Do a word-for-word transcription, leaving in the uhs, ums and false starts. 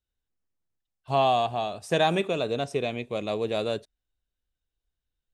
हाँ हाँ, सिरेमिक वाला देना, सिरेमिक वाला वो ज्यादा अच्छा।